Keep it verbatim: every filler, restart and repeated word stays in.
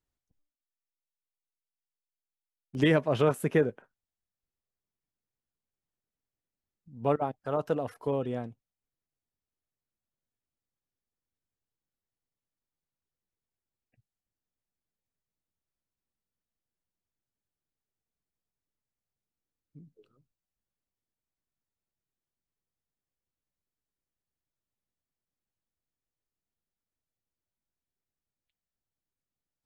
ليه هبقى شخص كده؟ بره عن قراءة الافكار يعني.